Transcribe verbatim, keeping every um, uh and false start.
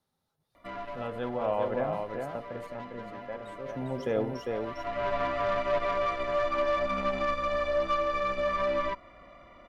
La seva obra està present en diversos museus.